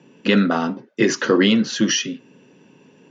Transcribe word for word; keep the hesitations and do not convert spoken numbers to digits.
gimbap is Korean sushi.